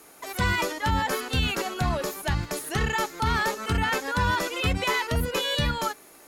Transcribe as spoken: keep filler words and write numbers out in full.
Сальто не гнутся, сарафан, городок, ребята смеют.